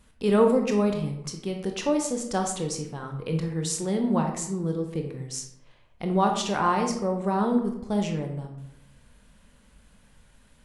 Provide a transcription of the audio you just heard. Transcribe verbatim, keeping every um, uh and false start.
It overjoyed him to give the choicest dusters he found into her slim, waxen little fingers, and watched her eyes grow round with pleasure in them.